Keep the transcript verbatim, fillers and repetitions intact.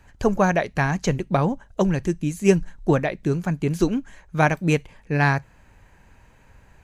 Thông qua Đại tá Trần Đức Báu, ông là thư ký riêng của Đại tướng Văn Tiến Dũng và đặc biệt là